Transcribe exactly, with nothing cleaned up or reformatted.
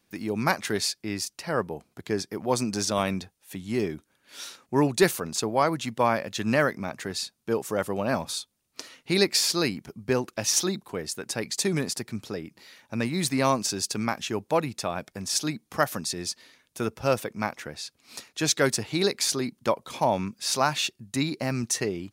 that your mattress is terrible because it wasn't designed for you. We're all different, so why would you buy a generic mattress built for everyone else? Helix Sleep built a sleep quiz that takes two minutes to complete, and they use the answers to match your body type and sleep preferences to the perfect mattress. Just go to helix sleep dot com slash D M T